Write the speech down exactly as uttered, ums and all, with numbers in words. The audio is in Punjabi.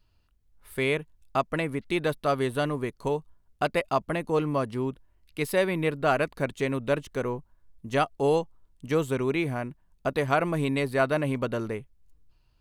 ਫਿਰ, ਆਪਣੇ ਵਿੱਤੀ ਦਸਤਾਵੇਜ਼ਾਂ ਨੂੰ ਵੇਖੋ ਅਤੇ ਆਪਣੇ ਕੋਲ ਮੌਜੂਦ ਕਿਸੇ ਵੀ ਨਿਰਧਾਰਤ ਖਰਚੇ ਨੂੰ ਦਰਜ ਕਰੋ, ਜਾਂ ਉਹ ਜੋ ਜ਼ਰੂਰੀ ਹਨ ਅਤੇ ਹਰ ਮਹੀਨੇ ਜ਼ਿਆਦਾ ਨਹੀਂ ਬਦਲਦੇ।